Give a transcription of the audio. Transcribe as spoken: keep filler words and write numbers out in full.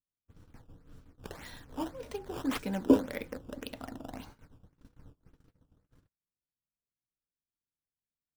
I don't think this is going to be a very good video anyway.